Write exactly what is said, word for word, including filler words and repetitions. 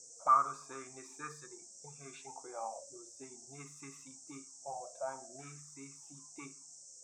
Quando say necessity in Haitian Creole, you say nécessité. One more time, nécessité.